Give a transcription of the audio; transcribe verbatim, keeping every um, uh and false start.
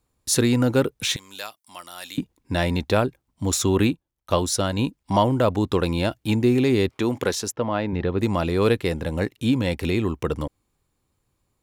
Srinagar, Shimla, Manali, Nainital, Mussoorie, Kausani, mount Abu തുടങ്ങിയ ഇന്ത്യയിലെ ഏറ്റവും പ്രശസ്തമായ നിരവധി മലയോര കേന്ദ്രങ്ങൾ ഈ മേഖലയിൽ ഉൾപ്പെടുന്നു.